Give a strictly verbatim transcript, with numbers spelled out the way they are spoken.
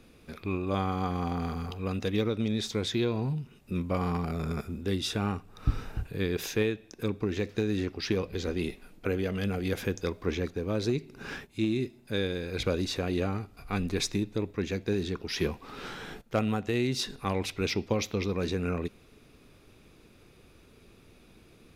L'anterior administració va deixar fet el projecte d'execució, és a dir, prèviament havia fet el projecte bàsic i es va deixar ja enllestit el projecte d'execució. Tanmateix, als pressupostos de la Generalitat